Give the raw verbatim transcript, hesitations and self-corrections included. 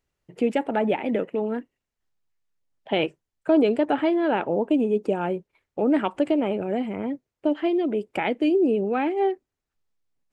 chưa chắc tao đã giải được luôn á. Thiệt, có những cái tao thấy nó là ủa cái gì vậy trời, ủa nó học tới cái này rồi đó hả, tao thấy nó bị cải tiến nhiều quá á.